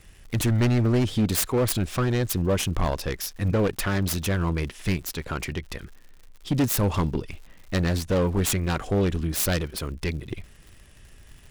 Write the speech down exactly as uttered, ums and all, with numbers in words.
Intermittently, he discoursed on finance and Russian politics, and though at times the general made feints to contradict him, he did so humbly, and as though wishing not wholly to lose sight of his own dignity.